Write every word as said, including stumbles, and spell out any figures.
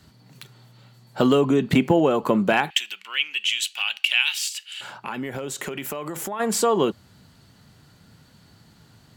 Hello, good people. Welcome back to the Bring the Juice podcast. I'm your host, Cody Felger, flying solo.